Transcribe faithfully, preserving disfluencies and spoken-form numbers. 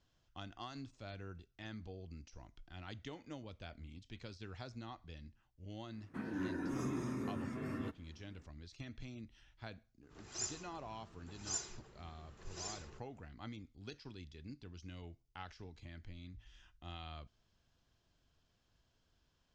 an unfettered, emboldened Trump. And I don't know what that means because there has not been one hint of a forward-looking agenda from him. His campaign had did not offer and did not uh, provide a program. I mean, literally didn't. There was no actual campaign. Uh,